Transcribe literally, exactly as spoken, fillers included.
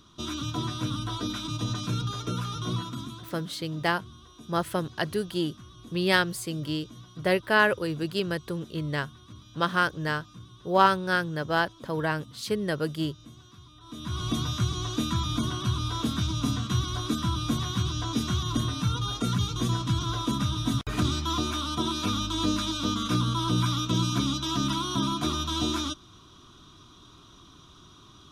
ꯃꯐꯝꯁꯤꯡꯗ ꯃꯐꯝ ꯑꯗꯨꯒꯤ ꯃꯤꯌꯥꯝꯁꯤꯡꯒꯤ ꯗꯔꯀꯥꯔ ꯑꯣꯏꯕꯒꯤ ꯃꯇꯨꯡ ꯏꯟꯅ ꯃꯍꯥꯛꯅ ꯋꯥ ꯉꯥꯡꯅꯕ ꯊꯧꯔꯥꯡ ꯁꯤꯟꯅꯕꯒꯤ